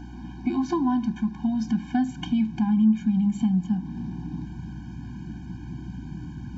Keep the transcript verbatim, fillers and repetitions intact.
They also want to propose the first cave dining training center.